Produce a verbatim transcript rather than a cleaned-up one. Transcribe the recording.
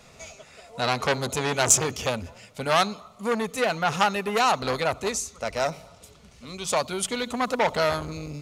när han kommer till vinnarcirkeln. För nu har han vunnit igen med Hanni Diablo. Grattis. Tackar. Du sa att du skulle komma tillbaka